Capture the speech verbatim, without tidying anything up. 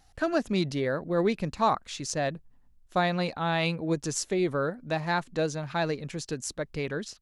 "Come with me, dear, where we can talk," she said, finally eyeing with disfavor the half-dozen highly interested spectators.